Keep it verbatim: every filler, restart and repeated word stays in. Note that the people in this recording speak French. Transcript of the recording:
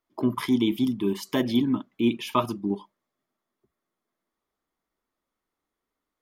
comprit les villes de Stadtilm et Schwarzbourg.